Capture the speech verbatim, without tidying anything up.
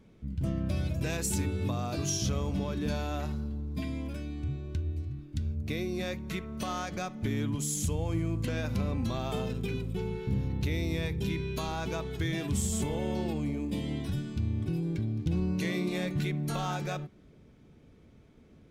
Desce para o chão molhar. Quem é que paga pelo sonho derramado? Quem é que paga pelo sonho? Quem é que paga